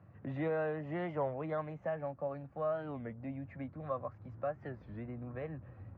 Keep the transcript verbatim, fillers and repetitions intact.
J'ai, j'ai, j'ai envoyé un message encore une fois au mec de YouTube et tout, on va voir ce qui se passe, j'ai des nouvelles.